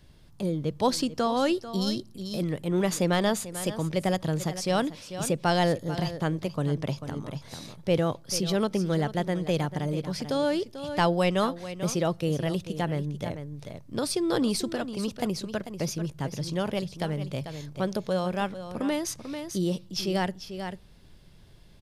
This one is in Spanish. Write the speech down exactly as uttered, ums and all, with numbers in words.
el depósito hoy y en, en unas semanas se completa la transacción y se paga el restante con el préstamo. Pero si yo no tengo la plata entera para el depósito hoy, está bueno decir, ok, realísticamente, no siendo ni súper optimista ni súper pesimista, pero sino realísticamente, ¿cuánto puedo ahorrar por mes? Y llegar